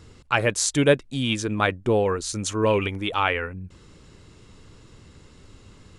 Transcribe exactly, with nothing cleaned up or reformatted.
I had stood at ease in my doors since rolling the iron.